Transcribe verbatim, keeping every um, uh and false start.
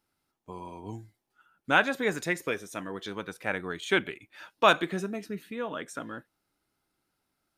Boom. Not just because it takes place in summer, which is what this category should be, but because it makes me feel like summer.